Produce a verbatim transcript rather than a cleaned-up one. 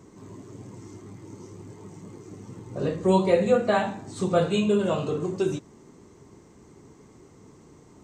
তাহলে প্রোক্যারিওটটা সুপার কিংডমের অন্তর্ভুক্ত জীব।